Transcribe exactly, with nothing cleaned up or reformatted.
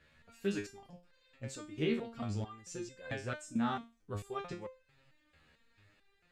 a physics model. And so behavioral comes along and says, you guys, that's not reflective of